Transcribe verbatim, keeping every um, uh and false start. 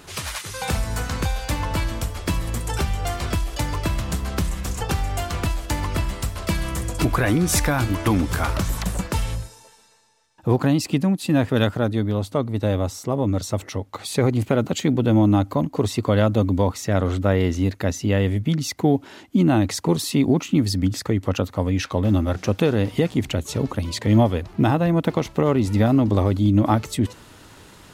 Ukraińska dumka. В українській думці на хвилях Радіо Білосток вітає вас Славомир Савчук. Сьогодні в передачі будемо на конкурсі колядок «Бог ся рождає, зірка сіяє в Більську» і на екскурсії учнів з Більської початкової школи номер чотири, які вчаться української мови. Нагадаємо також про різдвяну благодійну акцію